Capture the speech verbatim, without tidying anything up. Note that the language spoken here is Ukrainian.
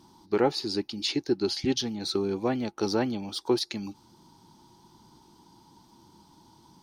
збирався закінчити дослідження завоювання Казані московськими